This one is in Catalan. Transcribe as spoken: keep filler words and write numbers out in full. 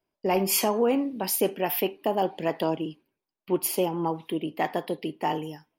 L'any següent va ser prefecte del pretori, potser amb autoritat a tot Itàlia.